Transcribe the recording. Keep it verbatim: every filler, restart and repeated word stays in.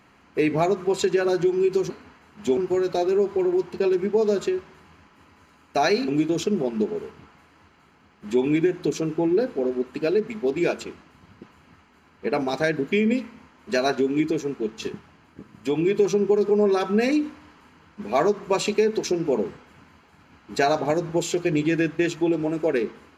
এই ভারতবর্ষে যারা জঙ্গি দোষণ জঙ্গি করে তাদেরও পরবর্তীকালে বিপদ আছে। তাই জঙ্গি দোষণ বন্ধ করো। জঙ্গিদের তোষণ করলে পরবর্তীকালে বিপদই আছে, এটা মাথায় ঢুকিয়ে নি যারা জঙ্গি তোষণ করছে। জঙ্গি তোষণ করে কোনো লাভ নেই, ভারতবাসীকে তোষণ করো। যারা ভারতবর্ষকে নিজেদের দেশ বলে মনে করে